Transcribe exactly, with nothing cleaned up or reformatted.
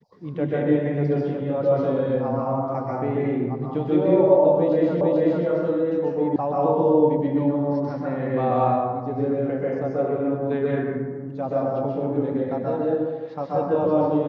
Entertainment আসলে আমার থাকবে। আমি যদিও অত বেশি বেশি আসলে কবি তাও তো বিভিন্ন অনুষ্ঠানে বা নিজেদের ফ্রেন্ড সার্কেলের মধ্যে যারা ছবি দেখে তাদের সাথে তো আসলে